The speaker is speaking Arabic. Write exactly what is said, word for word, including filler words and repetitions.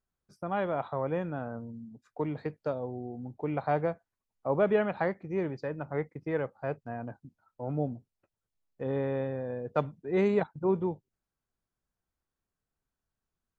الصناعي بقى حوالينا في كل حتة أو من كل حاجة، أو بقى بيعمل حاجات كتير، بيساعدنا في حاجات كتيرة في حياتنا يعني عموما. إيه طب إيه هي حدوده؟